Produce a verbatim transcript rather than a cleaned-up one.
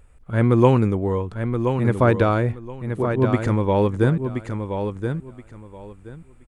I am alone in the world. I am alone. And if I die, and if I will become of all of them, will become of all of them, will become of all of them.